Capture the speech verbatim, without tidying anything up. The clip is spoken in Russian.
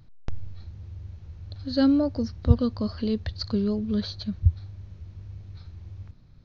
замок в борках липецкой области